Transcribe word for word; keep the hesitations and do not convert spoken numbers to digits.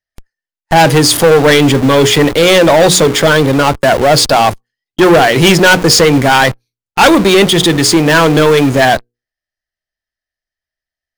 have his full range of motion and also trying to knock that rust off. You're right. He's not the same guy. I would be interested to see now, knowing that